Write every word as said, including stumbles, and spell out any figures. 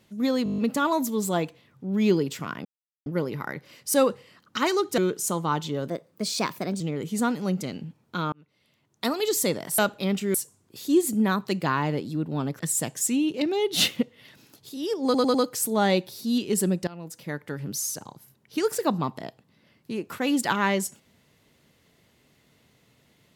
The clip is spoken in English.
really, McDonald's was like really trying really hard. So I looked at Salvaggio, the, the chef, that engineer, he's on LinkedIn. Um, and let me just say this. Up, Andrew, he's not the guy that you would want a sexy image. He lo- looks like he is a McDonald's character himself. He looks like a Muppet. He crazed eyes.